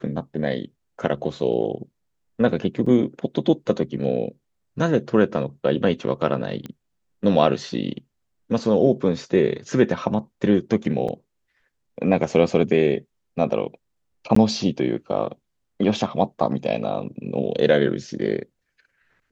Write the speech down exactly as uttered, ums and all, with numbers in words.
くなってないからこそ、なんか結局、ポット取った時も、なぜ取れたのかいまいちわからないのもあるし、まあそのオープンして全てハマってる時も、なんかそれはそれで、なんだろう、楽しいというか、よっしゃ、ハマったみたいなのを得られるしで、